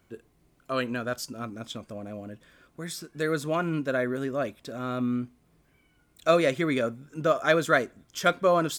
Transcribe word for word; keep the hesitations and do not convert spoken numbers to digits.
Oh wait, no, that's not that's not the one I wanted. Where's the, there was one that I really liked. Um, oh yeah, here we go. The I was right. Chuck Bowen of